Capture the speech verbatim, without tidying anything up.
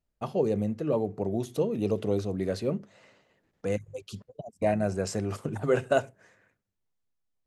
Ajo, obviamente lo hago por gusto y el otro es obligación, pero me quito las ganas de hacerlo, la verdad.